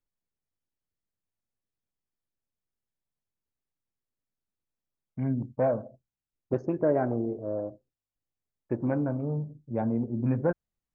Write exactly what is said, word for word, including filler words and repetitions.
امم فعلا. بس انت يعني آه، تتمنى مين يعني بالنسبه